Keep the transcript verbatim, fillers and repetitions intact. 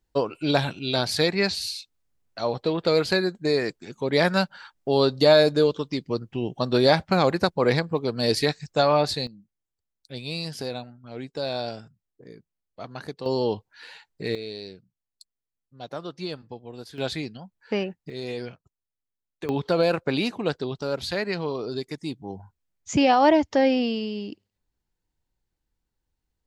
o las, las series, ¿a vos te gusta ver series de de coreanas o ya es de otro tipo? En tu, cuando ya pues ahorita, por ejemplo, que me decías que estabas en, en Instagram, ahorita eh, más que todo eh, matando tiempo, por decirlo así, ¿no? Sí. Eh, ¿Te gusta ver películas? ¿Te gusta ver series o de qué tipo? Sí, ahora estoy